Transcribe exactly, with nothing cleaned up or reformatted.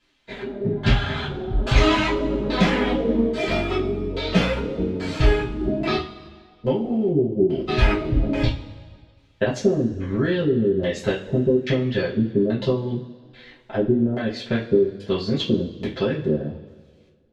Oh, that sounds really, really nice. That tempo change, that incremental. I did not expect those, those instruments to be played there.